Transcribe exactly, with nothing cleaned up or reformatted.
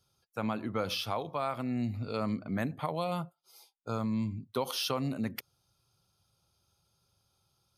sag mal, überschaubaren ähm, Manpower ähm, doch schon eine